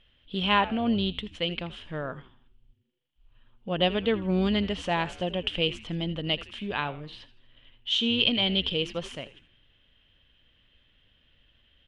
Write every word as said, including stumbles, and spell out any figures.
He had no need to think of her. Whatever the ruin and disaster that faced him in the next few hours, she in any case was safe.